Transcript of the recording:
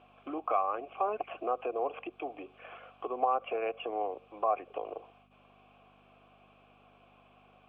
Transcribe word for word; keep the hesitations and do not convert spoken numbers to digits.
Luka Einfalt na tenorski tubi, po domače rečemo baritonu.